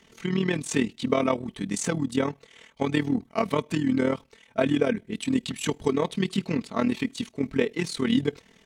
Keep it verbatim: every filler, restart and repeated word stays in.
Fluminense qui barre la route des Saoudiens. Rendez-vous à vingt et une heures. Al Hilal est une équipe surprenante mais qui compte un effectif complet et solide.